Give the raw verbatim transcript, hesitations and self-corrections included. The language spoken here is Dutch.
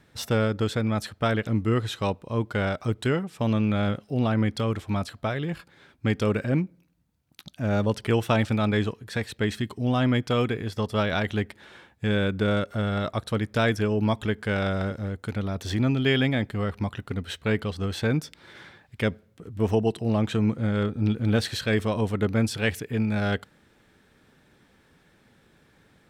Als de docent maatschappijleer en burgerschap ook uh, auteur van een uh, online methode voor maatschappijleer, methode M. Uh, wat ik heel fijn vind aan deze, ik zeg specifiek online methode, is dat wij eigenlijk uh, de uh, actualiteit heel makkelijk uh, uh, kunnen laten zien aan de leerlingen en heel erg makkelijk kunnen bespreken als docent. Ik heb bijvoorbeeld onlangs een, uh, een, een les geschreven over de mensenrechten in... Uh,